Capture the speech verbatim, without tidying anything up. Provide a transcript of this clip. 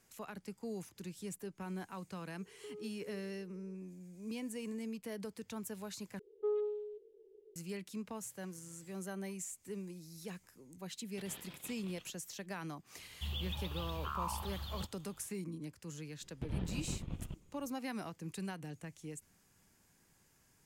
artykułów, których jest pan autorem i yy, między innymi te dotyczące właśnie z Wielkim Postem, związanej z tym, jak właściwie restrykcyjnie przestrzegano Wielkiego Postu, jak ortodoksyjni niektórzy jeszcze byli. Dziś porozmawiamy o tym, czy nadal tak jest.